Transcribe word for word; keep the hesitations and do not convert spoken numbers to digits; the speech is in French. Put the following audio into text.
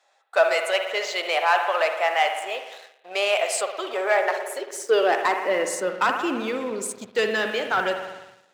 comme directrice générale pour le Canadien. Mais surtout, il y a eu un article sur, euh, sur Hockey News qui te nommait dans le